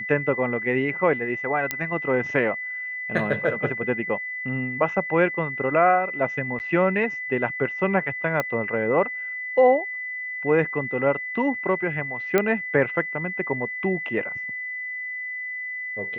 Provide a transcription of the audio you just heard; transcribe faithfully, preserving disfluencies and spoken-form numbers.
contento con lo que dijo y le dice, bueno, te tengo otro deseo. No, en un caso hipotético. Mm, vas a poder controlar las emociones de las personas que están a tu alrededor o puedes controlar tus propias emociones perfectamente como tú quieras. Ok,